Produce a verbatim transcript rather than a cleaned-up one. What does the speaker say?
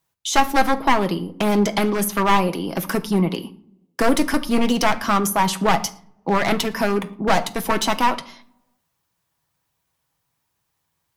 chef-level quality, and endless variety of CookUnity. Go to cookunity.com slash what, or enter code WHAT before checkout